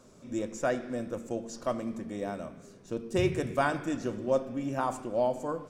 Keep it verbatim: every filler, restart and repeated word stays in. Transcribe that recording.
the excitement of folks coming to Guyana. So take advantage of what we have to offer.